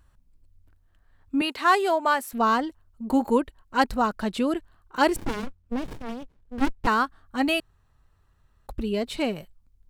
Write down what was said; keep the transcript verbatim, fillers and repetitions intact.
મીઠાઈઓમાં સ્વાલ, ગુગુટ અથવા ખજૂર, અરસી, મિઠાઈ, ગટ્ટા અને ગુજીયા લોકપ્રિય છે.